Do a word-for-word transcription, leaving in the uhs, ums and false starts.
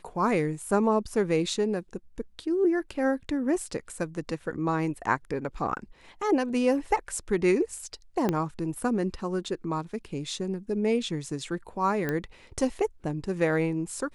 requires some observation of the peculiar characteristics of the different minds acted upon, and of the effects produced, and often some intelligent modification of the measures is required to fit them to varying circumstances.